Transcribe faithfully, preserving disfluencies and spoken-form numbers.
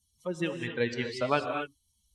fazer uma entradinha de salame.